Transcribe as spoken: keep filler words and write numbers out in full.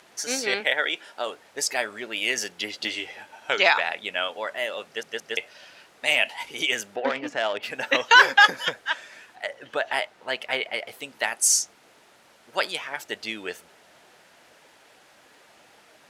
necessary. Mm-hmm. Oh, this guy really is a douchebag, yeah. you know, or hey, oh, this, this, this, man, he is boring as hell, you know. But I like I, I think that's what you have to do with